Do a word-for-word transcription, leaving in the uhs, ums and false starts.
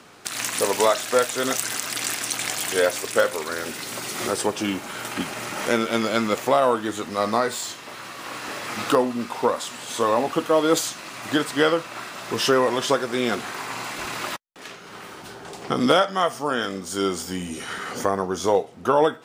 Double black specks in it. Yeah, it's the pepper, man. That's what you, you and, and, and the flour gives it a nice golden crust. So I'm gonna cook all this, get it together. We'll show you what it looks like at the end. And that, my friends, is the final result. Garlic